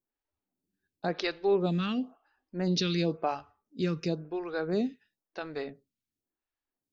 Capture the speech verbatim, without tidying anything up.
A qui et vulga mal, menja-li el pa, i al qui et vulga bé, també.